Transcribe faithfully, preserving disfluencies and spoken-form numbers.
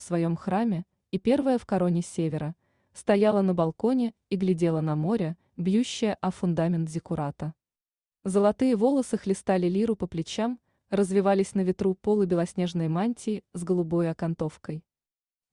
В своем храме, и первая в короне севера, стояла на балконе и глядела на море, бьющее о фундамент зиккурата. Золотые волосы хлестали лиру по плечам, развивались на ветру полы белоснежной мантии с голубой окантовкой.